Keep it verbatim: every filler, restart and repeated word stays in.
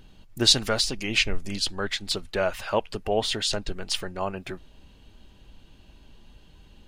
This investigation of these merchants of death helped to bolster sentiments for non-inter